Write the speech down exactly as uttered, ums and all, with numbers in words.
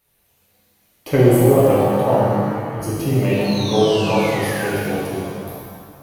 Taylor's brother, Tom, is a teammate on the Golden Gophers baseball team.